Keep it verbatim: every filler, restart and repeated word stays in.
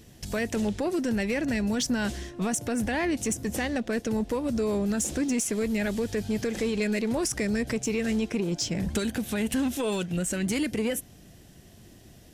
По этому поводу, наверное, можно вас поздравить. И специально по этому поводу у нас в студии сегодня работает не только Елена Римовская, но и Катерина Некречия. Только по этому поводу, на самом деле. Привет.